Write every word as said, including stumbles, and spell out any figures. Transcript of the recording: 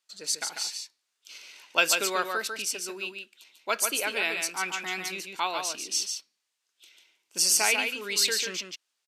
to discuss. Let's, Let's go to our first piece of the week. What's, What's the, the evidence, evidence on trans youth policies? The Society for Research and